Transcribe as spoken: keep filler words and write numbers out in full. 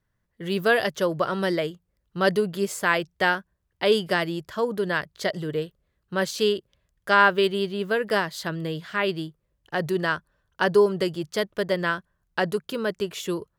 river ꯑꯆꯧꯕ ꯑꯃ ꯂꯩ, ꯃꯗꯨꯒꯤ ꯁꯥꯏꯠꯇ ꯑꯩ ꯒꯥꯔꯤ ꯊꯧꯗꯨꯅ ꯆꯠꯂꯨꯔꯦ, ꯃꯁꯤ ꯀꯥꯕꯦꯔꯤ ꯔꯤꯚꯔꯒ ꯁꯝꯅꯩ ꯍꯥꯏꯔꯤ, ꯑꯗꯨꯅ ꯑꯗꯣꯝꯗꯒꯤ ꯆꯠꯄꯗꯅ ꯑꯗꯨꯛꯀꯤ ꯃꯇꯤꯛꯁꯨ